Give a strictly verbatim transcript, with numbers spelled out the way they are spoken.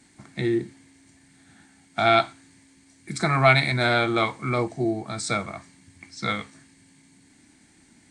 a uh, it's going to run it in a lo local uh, server. So